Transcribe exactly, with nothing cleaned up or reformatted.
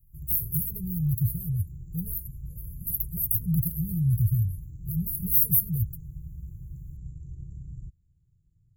هذا من المتشابه، وما لا تخرج بتأويل المتشابه، لأن ما ما حيفيدك.